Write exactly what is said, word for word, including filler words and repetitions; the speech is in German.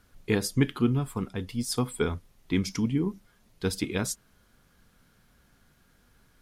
Er ist Mitgründer von I D Software, dem Studio, das die ersten